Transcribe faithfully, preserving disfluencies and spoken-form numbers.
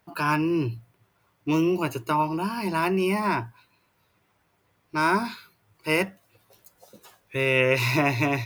กัน มึงกว่าจะจองได้ร้านเนี้ย นะ เพชร เพ